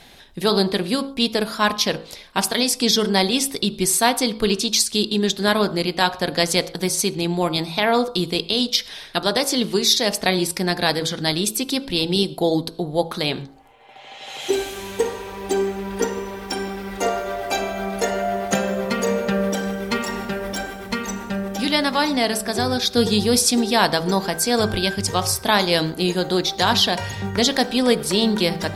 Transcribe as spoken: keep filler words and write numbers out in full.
Вел интервью Питер Харчер, австралийский журналист и писатель, политический и международный редактор газет The Sydney Morning Herald и The Age, обладатель высшей австралийской награды в журналистике премии Gold Walkley. Юлия Навальная рассказала, что ее семья давно хотела приехать в Австралию, и ее дочь Даша даже копила деньги,